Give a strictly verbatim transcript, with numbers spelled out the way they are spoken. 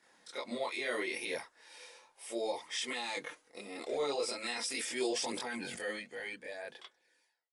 It's got more area here for schmag, and oil is a nasty fuel. Sometimes it's very, very bad.